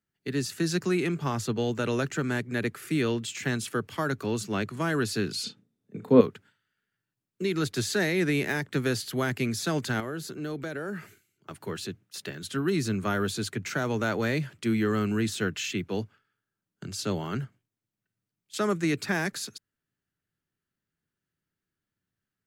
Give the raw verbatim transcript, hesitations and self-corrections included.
It is physically impossible that electromagnetic fields transfer particles like viruses." End quote. Needless to say, the activists whacking cell towers know better. Of course, it stands to reason viruses could travel that way. Do your own research, sheeple. And so on. Some of the attacks